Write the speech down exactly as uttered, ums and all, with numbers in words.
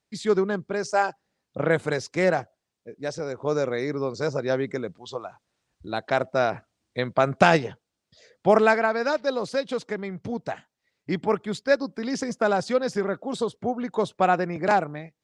de una empresa refresquera. Ya se dejó de reír don César, ya vi que le puso la, la carta en pantalla. Por la gravedad de los hechos que me imputa y porque usted utiliza instalaciones y recursos públicos para denigrarme,